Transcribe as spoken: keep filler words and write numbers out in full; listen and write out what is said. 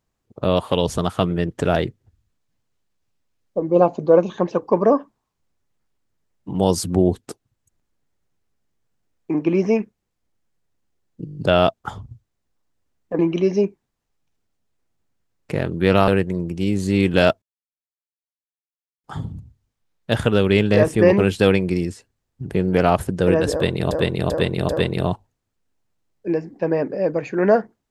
اه خلاص انا خمنت لعيب. كان بيلعب في الدوريات الخمسة الكبرى. مظبوط. إنجليزي. ده كان إنجليزي. كان بيلعب دوري الانجليزي؟ لا. اخر دوريين لعب فيهم ما الأسباني. كانوش دوري انجليزي. كان بيلعب في الدوري الأس- أو الاسباني اه أو اسباني اه أو اسباني اه أو اسباني اه. الأس- تمام، آه، برشلونة.